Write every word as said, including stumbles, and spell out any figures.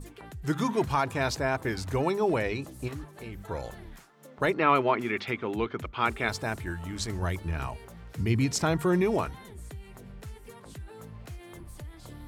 The Google Podcast app is going away in April. Right now, I want you to take a look at the podcast app you're using right now. Maybe it's time for a new one.